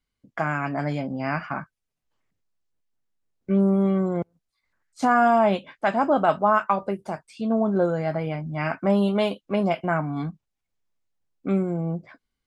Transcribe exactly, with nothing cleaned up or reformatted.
การอะไรอย่างเงี้ยค่ะอืมใช่แต่ถ้าเผื่อแบบว่าเอาไปจัดที่นู่นเลยอะไรอย่างเงี้ยไม่ไม่ไม่แนะนำอืม